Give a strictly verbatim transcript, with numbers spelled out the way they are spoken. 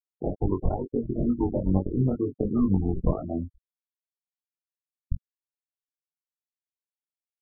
Der Polizeipräsident wurde noch immer durch den Innenhof vereint.